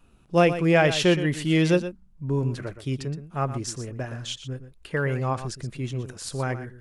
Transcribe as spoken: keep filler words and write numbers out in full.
Likely I should refuse it, boomed Rakitin, obviously abashed, but carrying off his confusion with a swagger.